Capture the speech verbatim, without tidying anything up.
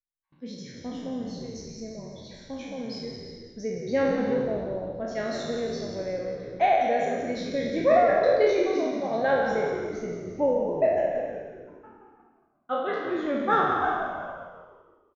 Après j'ai dit: «Franchement monsieur, excusez-moi, hein», j'ai dit: «Franchement monsieur, vous êtes bien moins beau quand quand il y a un sourire sur vos lèvres et tout». «Eh! Il a sorti les chicots», j'ai dit: «Voilà, toutes les chicots sont forts, là vous êtes vous êtes beau». Après je te jure, paf!